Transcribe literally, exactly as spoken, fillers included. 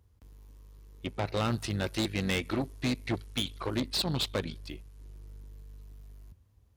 I parlanti nativi nei gruppi più piccoli sono spariti.